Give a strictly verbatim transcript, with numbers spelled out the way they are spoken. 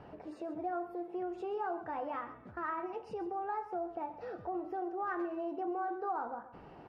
Și vreau să fiu și eu ca ea, harnic și bulos suflet, cum sunt oamenii din Moldova.